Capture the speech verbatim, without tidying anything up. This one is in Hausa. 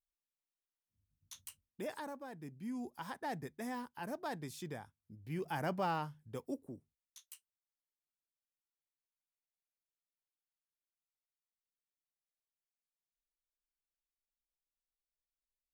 Ɗaya a raba da biyu a haɗa da ɗaya a raba da shida, biyu a raba da uku.